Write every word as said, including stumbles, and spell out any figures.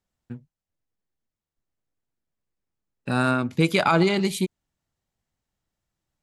Ee, peki Arya ile şey